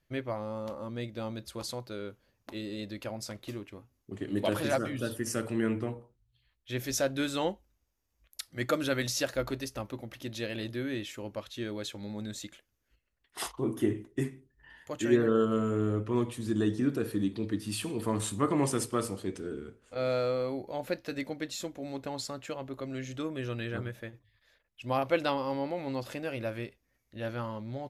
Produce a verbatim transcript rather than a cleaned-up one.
Mais par un, un mec d'un mètre soixante euh, et, et de quarante-cinq kilos, tu vois. Ok, mais Bon, t'as après, fait ça, t'as j'abuse. fait ça combien de temps? J'ai fait ça deux ans, mais comme j'avais le cirque à côté, c'était un peu compliqué de gérer les deux et je suis reparti euh, ouais, sur mon monocycle. Ok. Et, Pourquoi tu et, rigoles? euh, pendant que tu faisais de l'aïkido, t'as fait des compétitions? Enfin, je sais pas comment ça se passe en fait. euh. Euh, en fait, t'as des compétitions pour monter en ceinture, un peu comme le judo, mais j'en ai Ouais. jamais fait. Je me rappelle d'un un moment, mon entraîneur, il avait, il avait un manteau